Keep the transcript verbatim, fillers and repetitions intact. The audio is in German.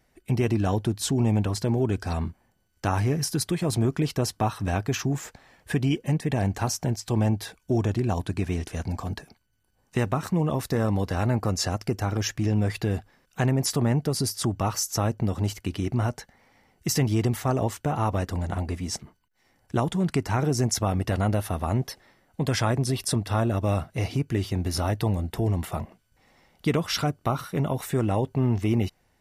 in der die Laute zunehmend aus der Mode kam. Daher ist es durchaus möglich, dass Bach Werke schuf, für die entweder ein Tasteninstrument oder die Laute gewählt werden konnte. Wer Bach nun auf der modernen Konzertgitarre spielen möchte, einem Instrument, das es zu Bachs Zeiten noch nicht gegeben hat, ist in jedem Fall auf Bearbeitungen angewiesen. Laute und Gitarre sind zwar miteinander verwandt, unterscheiden sich zum Teil aber erheblich in Besaitigung und Tonumfang. Jedoch schreibt Bach in auch für Lauten wenig